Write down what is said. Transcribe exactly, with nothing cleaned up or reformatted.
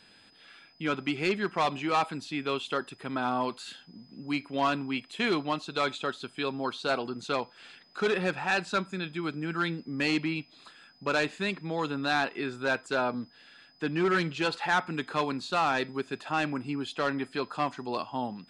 You know, the behavior problems, you often see those start to come out week one, week two, once the dog starts to feel more settled. And so could it have had something to do with neutering? Maybe. But I think more than that is that um, the neutering just happened to coincide with the time when he was starting to feel comfortable at home.